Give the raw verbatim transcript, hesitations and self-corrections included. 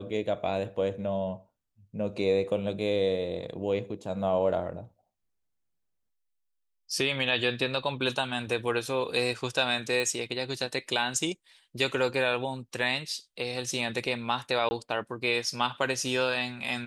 que capaz después no, no quede con lo que voy escuchando ahora, ¿verdad? Sí, mira, yo entiendo completamente, por eso eh, justamente si es que ya escuchaste Clancy, yo creo que el álbum Trench es el siguiente que más te va a gustar porque es más parecido en, en